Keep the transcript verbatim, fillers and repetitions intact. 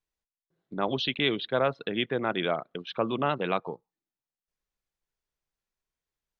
Nagusiki euskaraz egiten ari da, euskalduna delako.